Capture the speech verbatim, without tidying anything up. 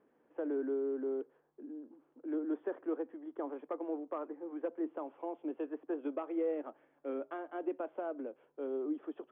Ça, le, le, le, le, le cercle républicain, enfin, je ne sais pas comment vous, parlez, vous appelez ça en France, mais cette espèce de barrière euh, indépassable, euh, où il faut surtout